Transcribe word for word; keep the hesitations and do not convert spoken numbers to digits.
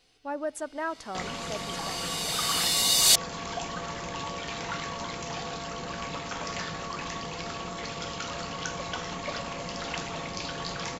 Why, what's up now, Tom? Said his friend.